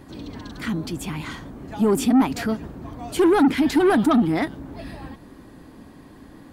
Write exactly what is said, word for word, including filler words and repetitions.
他们这家呀，有钱买车，却乱开车乱撞人。